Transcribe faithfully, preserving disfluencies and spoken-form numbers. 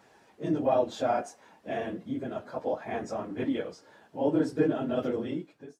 in the wild shots and even a couple hands-on videos. Well, there's been another leak. This